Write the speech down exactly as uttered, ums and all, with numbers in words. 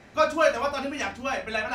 ก็ช่วยแต่ว่าตอนนี้ไม่อยากช่วยเป็นไรไหม